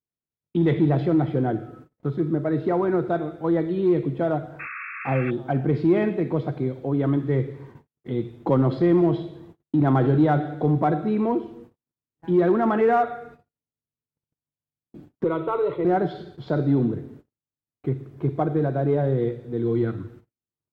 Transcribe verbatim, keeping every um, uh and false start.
y legislación nacional. Entonces me parecía bueno estar hoy aquí y escuchar a, al, al presidente, cosas que obviamente eh, conocemos y la mayoría compartimos, y de alguna manera tratar de generar certidumbre, que, que es parte de la tarea de, del gobierno.